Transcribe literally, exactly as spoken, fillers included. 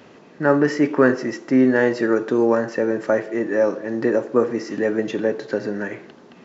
Number sequence IS T nine Zero two one seven five eight L and Date of birth IS eleven July two thousand nine